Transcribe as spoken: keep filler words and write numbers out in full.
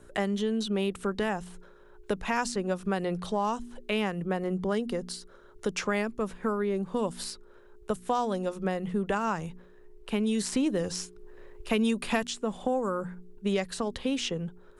engines made for death, the passing of men in cloth and men in blankets, the tramp of hurrying hoofs, the falling of men who die. Can you see this? Can you catch the horror, the exultation,